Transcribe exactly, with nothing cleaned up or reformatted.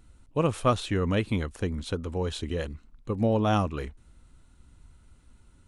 "What a fuss you are making of things," said the voice again, but more loudly.